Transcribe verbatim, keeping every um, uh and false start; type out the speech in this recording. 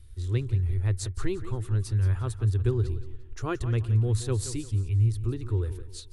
Lincoln, who had supreme confidence in her husband's ability, tried to make him more self-seeking in his political efforts.